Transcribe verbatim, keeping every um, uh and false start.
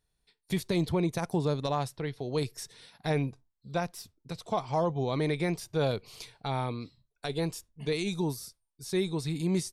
fifteen, twenty tackles over the last three, four weeks. And that's that's quite horrible. I mean, against the um, against the Eagles, Seagulls, he, he missed